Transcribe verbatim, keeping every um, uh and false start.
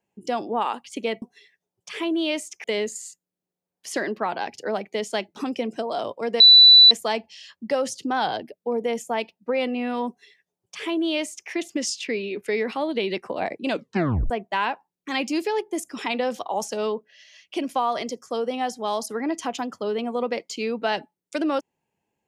don't walk to get tiniest this certain product, or like this like pumpkin pillow, or this, this like ghost mug, or this like brand new tiniest Christmas tree for your holiday decor, you know, like that. And I do feel like this kind of also can fall into clothing as well. So we're going to touch on clothing a little bit too, but for the most